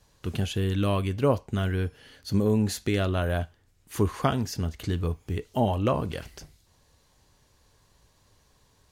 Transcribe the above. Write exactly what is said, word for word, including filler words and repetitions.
då kanske i lagidrott när du som ung spelare får chansen att kliva upp i A-laget.